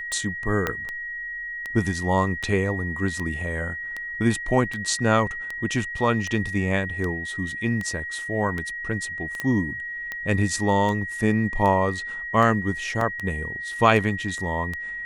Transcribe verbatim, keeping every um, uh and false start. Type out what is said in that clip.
superb. With his long tail and grizzly hair, with his pointed snout, which is plunged into the ant-hills whose insects form its principal food, and his long, thin paws, armed with sharp nails, five inches long,